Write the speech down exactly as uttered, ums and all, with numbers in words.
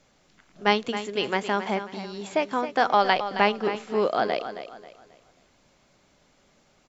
buying things to make myself happy is that counted or like buying good food or like